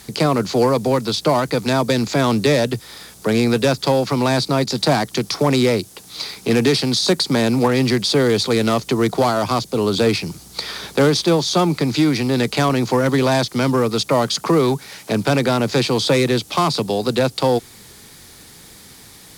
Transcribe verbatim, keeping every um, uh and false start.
accounted for aboard the Stark have now been found dead, bringing the death toll from last night's attack to twenty-eight. In addition, six men were injured seriously enough to require hospitalization. There is still some confusion in accounting for every last member of the Stark's crew, and Pentagon officials say it is possible the death toll